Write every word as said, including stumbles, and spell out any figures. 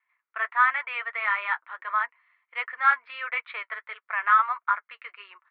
പ്രധാന ദേവതയായ ഭഗവാൻ രഘുനാഥ്ജിയുടെ ക്ഷേത്രത്തിൽ പ്രണാമം അർപ്പിക്കുകയും